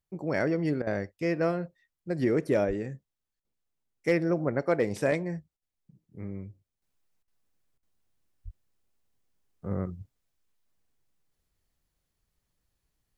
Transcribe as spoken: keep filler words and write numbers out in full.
cũng ảo giống như là cái đó nó giữa trời á, cái lúc mà nó có đèn sáng á. Ừ. Ờ.